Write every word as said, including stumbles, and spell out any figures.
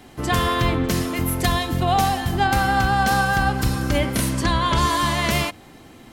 Time, it's time for love. It's time.